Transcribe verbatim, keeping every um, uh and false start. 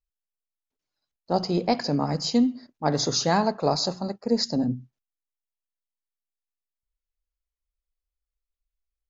Dat hie ek te meitsjen mei de sosjale klasse fan de kristenen.